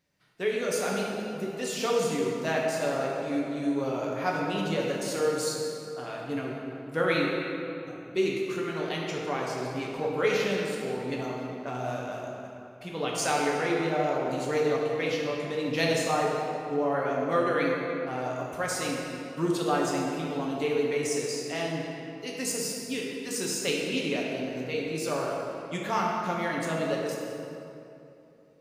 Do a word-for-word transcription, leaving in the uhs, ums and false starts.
There you go. So, I mean, th this shows you that uh, you you uh, have a media that serves, uh, you know, very big criminal enterprises, be it corporations or, you know, uh, people like Saudi Arabia or the Israeli occupation who are committing genocide, who are uh, murdering, uh, oppressing, brutalizing people on a daily basis. And it, this is you, this is state media at the end of the day. These are, you can't come here and tell me that this